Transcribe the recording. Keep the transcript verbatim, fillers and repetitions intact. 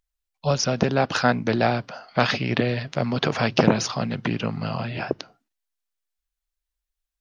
آزاده لبخند به لب و خیره و متفکر از خانه بیرون می‌آید.